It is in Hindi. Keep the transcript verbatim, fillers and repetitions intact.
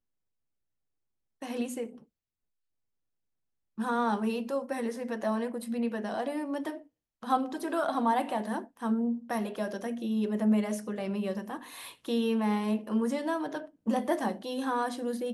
पहली से। हाँ वही तो, पहले से ही पता, उन्हें कुछ भी नहीं पता। अरे मतलब हम तो चलो, हमारा क्या था, हम पहले क्या होता था कि मतलब मेरा स्कूल टाइम में ये होता था कि मैं मुझे ना मतलब लगता था कि हाँ शुरू से ही